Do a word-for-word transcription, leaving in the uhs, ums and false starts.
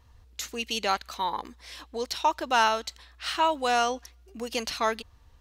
tweepy dot com. We'll talk about how well we can target